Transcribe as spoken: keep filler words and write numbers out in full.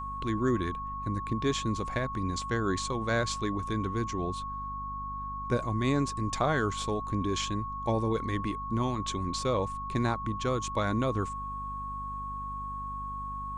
deeply rooted, and the conditions of happiness vary so vastly with individuals that a man's entire soul condition, although it may be known to himself, cannot be judged by another